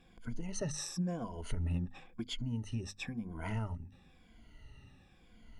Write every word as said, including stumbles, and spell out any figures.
for there's a smell from him which means he is turning round.